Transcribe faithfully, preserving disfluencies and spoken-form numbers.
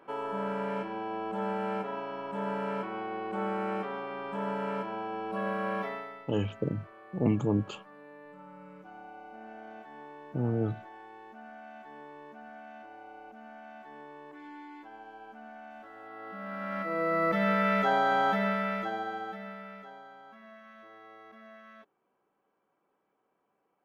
Ahí está, un punto. A ver.